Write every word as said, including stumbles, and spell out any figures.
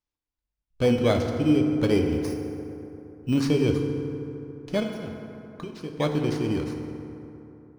pentru a scrie predici. Nu serios. Chiar cât se poate de serios.